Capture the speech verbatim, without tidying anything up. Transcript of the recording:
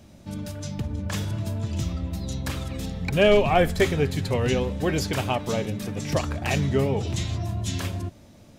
No, I've taken the tutorial. We're just gonna hop right into the truck and go.